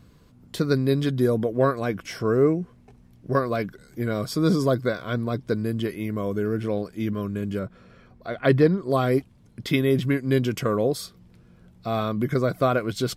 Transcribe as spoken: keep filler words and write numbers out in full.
to the ninja deal, but weren't like true. Weren't like, you know, so this is like the, I'm like the ninja emo, the original emo ninja. I, I didn't like Teenage Mutant Ninja Turtles um, because I thought it was just